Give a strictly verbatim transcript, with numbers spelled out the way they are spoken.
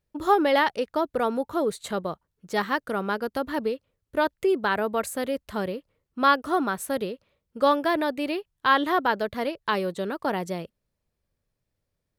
କୁମ୍ଭମେଳା ଏକ ପ୍ରମୁଖ ଉତ୍ସବ ଯାହା କ୍ରମାଗତ ଭାବେ ପ୍ରତି ବାର ବର୍ଷରେ ଥରେ ମାଘ ମାସରେ ଗଙ୍ଗା ନଦୀରେ ଆହ୍ଲାବାଦଠାରେ ଆୟୋଜନ କରାଯାଏ ।